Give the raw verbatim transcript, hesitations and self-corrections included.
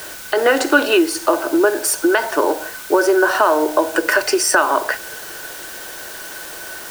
A notable use of Muntz metal was in the hull of the Cutty Sark.